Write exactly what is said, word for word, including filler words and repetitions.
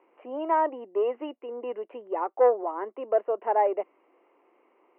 ಚೀನಾದ ಈ ದೇಸಿ ತಿಂಡಿ ರುಚಿ ಯಾಕೋ ವಾಂತಿ ಬರ್ಸೋ ಥರ ಇದೆ.